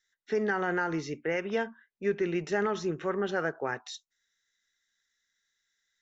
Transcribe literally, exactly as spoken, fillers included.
fent-ne l'anàlisi prèvia i utilitzant els informes adequats.